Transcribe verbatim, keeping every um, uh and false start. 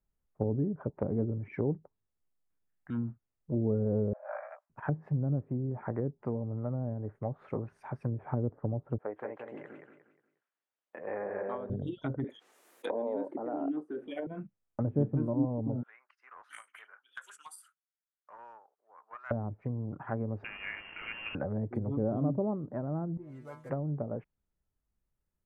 فاضي، خدت اجازه من الشغل. مم. وحاسس ان انا في حاجات، رغم ان انا يعني في مصر، بس حاسس ان في حاجات في مصر فايتاني كتير. اه دي اه حقيقة فكرة. يعني ناس آه، كتير انا من مصر فعلا انا شايف ان بتحس إن اه هم مصريين كتير اصلا كده ما شافوش مصر. اه و- ولا عارفين حاجه مثلا في الاماكن بالظبط وكده. انا اه. طبعا يعني انا عندي باك جراوند على